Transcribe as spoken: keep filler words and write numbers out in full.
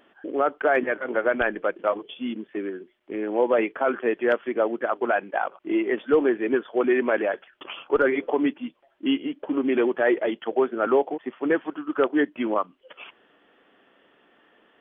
ungakanya kangakanani but awuchiyi umsebenzi ngoba i-culture yethu e-Africa ukuthi akulandaba as long as yena eziholela imali yakhe. Kodwa ke i-committee ikhulumile ukuthi ayithokozi ngalokho, sifune futhi ukuthi kuyedingwa